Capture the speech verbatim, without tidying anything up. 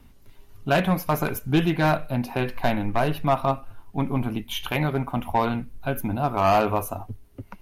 Leitungswasser ist billiger, enthält keinen Weichmacher und unterliegt strengeren Kontrollen als Mineralwasser.